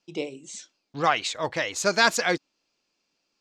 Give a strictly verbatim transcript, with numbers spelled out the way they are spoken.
days. Right. Okay. So that's... Uh,